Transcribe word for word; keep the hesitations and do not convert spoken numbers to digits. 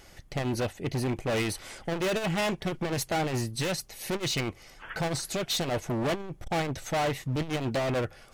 tens of its employees. On the other hand, Turkmenistan is just finishing construction of one point five billion dollars